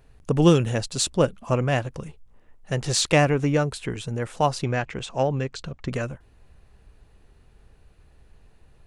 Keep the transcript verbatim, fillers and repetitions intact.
The balloon has to split automatically, and to scatter the youngsters and their flossy mattress all mixed up together.